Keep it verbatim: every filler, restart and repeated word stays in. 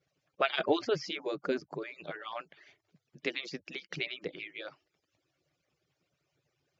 But I also see workers going around diligently cleaning the area.